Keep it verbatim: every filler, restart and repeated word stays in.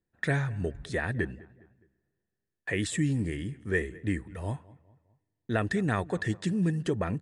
ra một giả định. Hãy suy nghĩ về điều đó. Làm thế nào có thể chứng minh cho bản